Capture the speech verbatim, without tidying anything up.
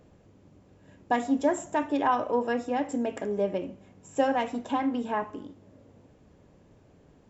But he just stuck it out over here to make a living, so that he can be happy.